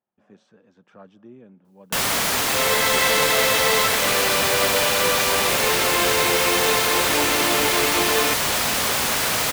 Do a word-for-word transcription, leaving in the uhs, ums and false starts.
Is, is a tragedy, and what